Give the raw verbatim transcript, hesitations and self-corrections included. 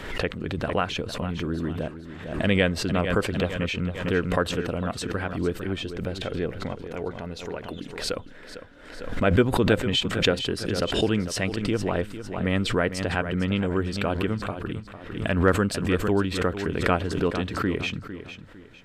technically did that last show, so I need to reread that. And again, this is not a perfect definition. There are parts of it that I'm not super happy with. It was just the best I was able to come up with. I worked on this for like a week. So my biblical definition for justice is upholding the sanctity of life, man's rights to have dominion over his God-given property, and reverence of the authority structure that God has built into creation.